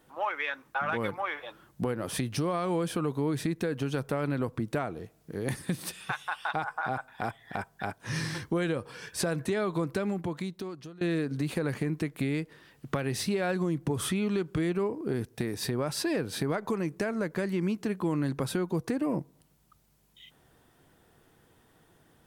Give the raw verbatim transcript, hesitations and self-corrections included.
Muy bien, la verdad bueno, que muy bien. Bueno, si yo hago eso lo que vos hiciste, yo ya estaba en el hospital. ¿eh? Bueno, Santiago, contame un poquito. Yo le dije a la gente que parecía algo imposible, pero este, se va a hacer. ¿Se va a conectar la calle Mitre con el Paseo Costero?